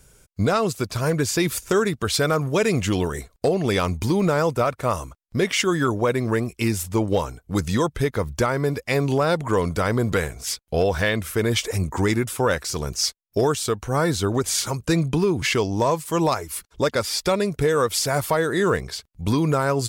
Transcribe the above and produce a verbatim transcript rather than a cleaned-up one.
Now's the time to save thirty percent on wedding jewelry, only on Blue Nile dot com. Make sure your wedding ring is the one with your pick of diamond and lab-grown diamond bands, all hand-finished and graded for excellence. Or surprise her with something blue she'll love for life, like a stunning pair of sapphire earrings. Blue Nile's